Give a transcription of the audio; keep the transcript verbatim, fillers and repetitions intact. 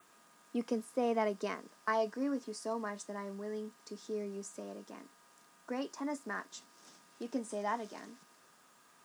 You can say that again. I agree with you so much that I am willing to hear you say it again. Great tennis match. You can say that again.